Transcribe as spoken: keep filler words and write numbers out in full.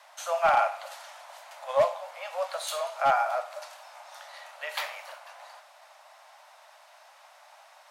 São a ata. Coloco em votação a ata referida.